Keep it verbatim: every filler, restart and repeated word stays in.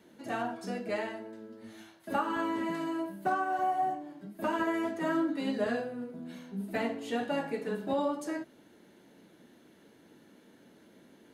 out again. Fire, fire, fire down below. Fetch a bucket of water.